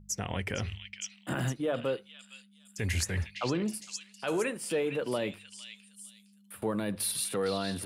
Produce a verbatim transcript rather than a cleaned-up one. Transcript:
It's not like a. Uh, yeah, but it's interesting. I wouldn't. I wouldn't say that like Fortnite's storylines